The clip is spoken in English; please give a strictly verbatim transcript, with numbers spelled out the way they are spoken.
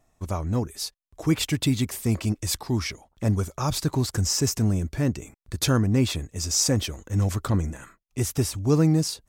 without notice. Quick strategic thinking is crucial, and with obstacles consistently impending, determination is essential in overcoming them. It's this willingness